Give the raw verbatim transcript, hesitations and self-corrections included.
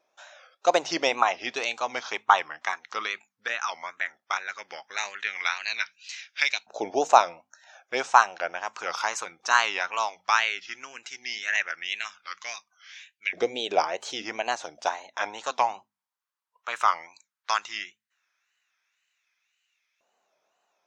ก็เป็นที่ใหม่ๆที่ตัวเองก็ไม่เคยไปเหมือนกันก็เลยได้เอามาแบ่งปันแล้วก็บอกเล่าเรื่องราวนั้นน่ะให้กับคุณผู้ฟังได้ฟังกันนะครับเผื่อใครสนใจอยากลองไปที่นู่นที่นี่อะไรแบบนี้เนาะแล้วก็มันก็มีหลายที่ที่มันน่าสนใจอันนี้ก็ต้องไปฟังตอนที่